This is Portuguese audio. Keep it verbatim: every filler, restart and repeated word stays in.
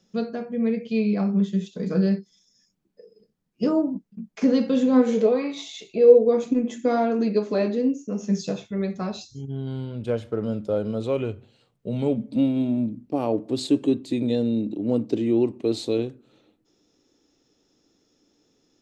vou-te dar primeiro aqui algumas sugestões. Olha, eu que dei para jogar os dois, eu gosto muito de jogar League of Legends, não sei se já experimentaste. Hum, já experimentei, mas olha, o meu, hum, pá, o PC que eu tinha, o anterior P C,